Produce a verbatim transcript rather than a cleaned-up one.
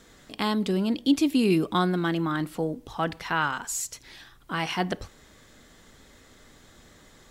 am doing an interview on the Money Mindful podcast. I had the